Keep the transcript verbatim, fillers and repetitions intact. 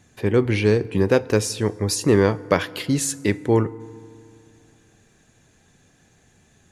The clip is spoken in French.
fait l'objet d'une adaptation au cinéma par Chris et Paul.